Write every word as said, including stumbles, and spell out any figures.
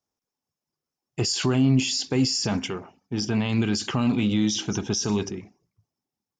Esrange Space Center is the name that is currently used for the facility.